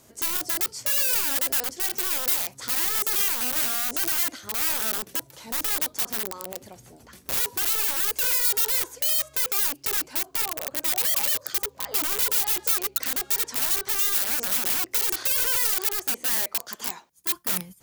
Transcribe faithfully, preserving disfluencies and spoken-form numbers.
지어지고 출연을 하게 되면 출연팀인데 자연스러운 나의 의지들을 담아낸 입덕 갬성조차 저는 마음에 들었습니다. 어, 그러면 티비에다가 스윙스테이지에 입점이 되었더라고요. 그래서 어, 어, 가서 빨리 넘어가야지. 가족들이 저런 편은 아니지만 댓글은 하나하나 해볼 수 있어야 될 것 같아요. Stalkers.